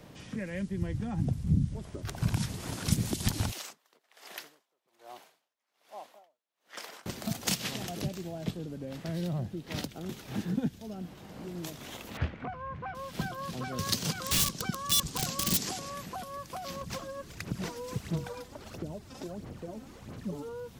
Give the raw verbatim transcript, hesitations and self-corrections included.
Shit, I emptied my gun. What the? Oh, that'd be the last word of the day. I know. Hold on. Stealth, stealth, stealth.